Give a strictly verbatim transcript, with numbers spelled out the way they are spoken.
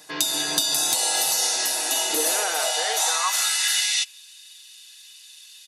Yeah, there you go.